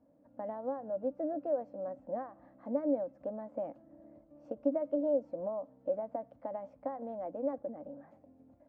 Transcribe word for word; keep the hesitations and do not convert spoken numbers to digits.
バラは伸び続けはしますが花芽をつけません。四季咲き品種も枝先からしか芽が出なくなります。